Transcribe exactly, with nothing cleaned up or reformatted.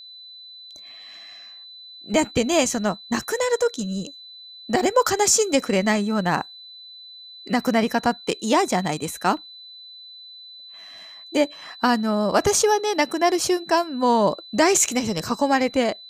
だってね、その、亡くなる時に、誰も悲しんでくれないような亡くなり方って嫌じゃないですか？で、あの、私はね、亡くなる瞬間も大好きな人に囲まれて